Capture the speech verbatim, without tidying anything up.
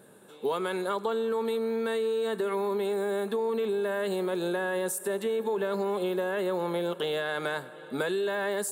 ومن أضل ممن يدعو من دون الله من لا يستجيب له إلى يوم القيامة من لا يستجيب